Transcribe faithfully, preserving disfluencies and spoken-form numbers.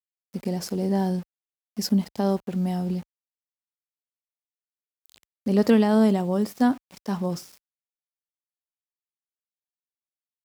de que la soledad es un estado permeable. Del otro lado de la bolsa estás vos.